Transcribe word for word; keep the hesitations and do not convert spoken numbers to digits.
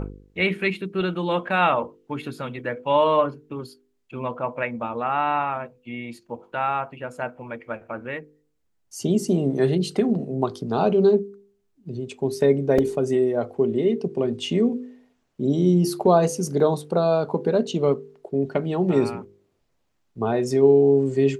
E a infraestrutura do local? Construção de depósitos, de um local para embalar, de exportar, tu já sabe como é que vai fazer? Sim, sim, a gente tem um, um maquinário, né? A gente consegue daí fazer a colheita, o plantio e escoar esses grãos para a cooperativa com o caminhão mesmo. Ah, Mas eu vejo